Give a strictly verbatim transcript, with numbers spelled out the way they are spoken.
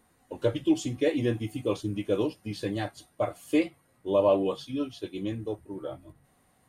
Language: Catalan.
El capítol cinquè identifica els indicadors dissenyats per fer l'avaluació i seguiment del programa.